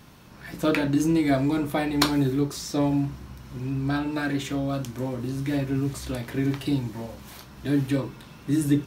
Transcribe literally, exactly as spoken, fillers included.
I thought that this nigga, I'm gonna find him when he looks some malnourished or what, bro. This guy looks like real king, bro. Don't joke. This is the